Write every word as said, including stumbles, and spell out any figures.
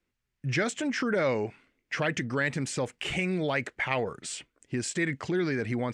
Justin Trudeau tried to grant himself king-like powers. He has stated clearly that he wants